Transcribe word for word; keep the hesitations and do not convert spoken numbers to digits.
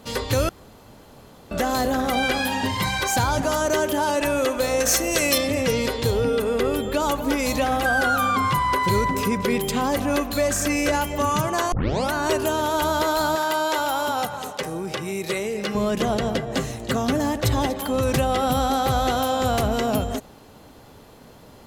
सागर ठारू बेसी तू गभीर पृथ्वी ठारू बेसी आपण तू ही रे मोर कला ठाकुर।